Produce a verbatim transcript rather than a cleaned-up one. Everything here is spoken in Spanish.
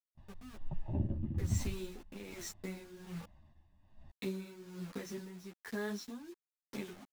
Sí, este, en, pues en ese caso, el,